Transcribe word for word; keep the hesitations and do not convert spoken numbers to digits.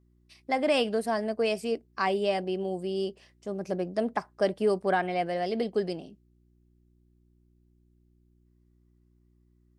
लग रहा है एक दो साल में कोई ऐसी आई है अभी मूवी जो मतलब एकदम टक्कर की हो पुराने लेवल वाली, बिल्कुल भी नहीं।